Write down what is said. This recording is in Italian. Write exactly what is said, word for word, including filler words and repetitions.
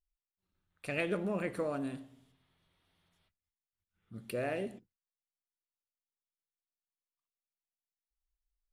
Credo Morricone, ok?